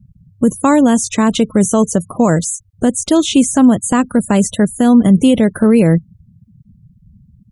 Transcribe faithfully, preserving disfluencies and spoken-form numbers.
With far less tragic results, of course, but still she somewhat sacrificed her film and theater career.